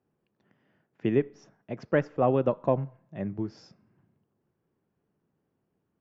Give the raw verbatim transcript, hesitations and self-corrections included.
Phillips Xpressflower dot com and Boost